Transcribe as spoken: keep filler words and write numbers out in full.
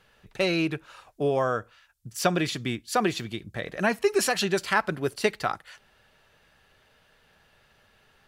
paid, or somebody should be somebody should be getting paid. And I think this actually just happened with TikTok.